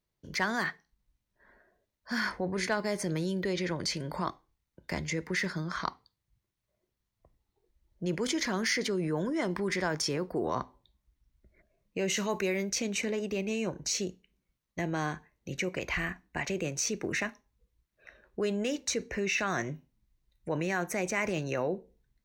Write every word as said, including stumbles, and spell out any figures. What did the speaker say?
紧张啊啊，我不知道该怎么应对这种情况，感觉不是很好。你不去尝试就永远不知道结果。有时候别人欠缺了一点点勇气，那么你就给他把这点气补上。We need to push on. 我们要再加点油。